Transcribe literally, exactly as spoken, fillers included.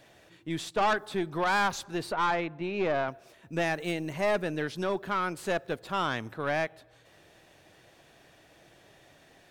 you start to grasp this idea that in heaven there's no concept of time, correct?